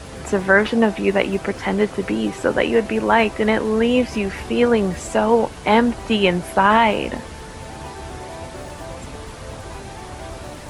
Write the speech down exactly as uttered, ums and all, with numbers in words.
It's a version of you that you pretended to be so that you would be liked, and it leaves you feeling so empty inside.